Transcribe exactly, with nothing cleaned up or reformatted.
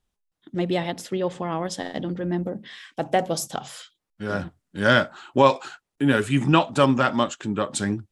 maybe I had three or four hours. I don't remember, but that was tough. Yeah. Yeah. Well, you know, if you've not done that much conducting,